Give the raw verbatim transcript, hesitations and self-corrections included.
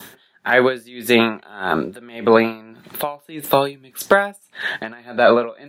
I was using um, the Maybelline Falsies Volume Express, and I had that little